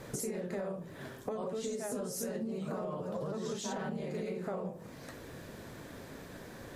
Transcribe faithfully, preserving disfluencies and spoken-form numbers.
Cirkev, odpúšť sa svetníkov, odpúšťanie griechov.